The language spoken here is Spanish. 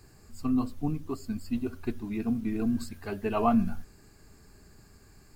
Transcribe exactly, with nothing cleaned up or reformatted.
Son los únicos sencillos que tuvieron video musical de la banda.